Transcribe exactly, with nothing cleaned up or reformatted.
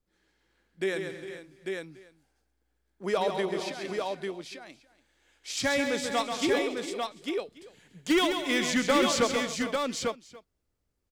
then, then we all deal with shame. We all deal with shame. Shame is not guilt. Shame is not guilt. Guilt is you done something. You done something.